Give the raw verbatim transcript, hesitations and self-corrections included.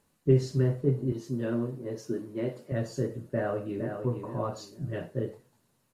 This method is known as the net asset value or cost method.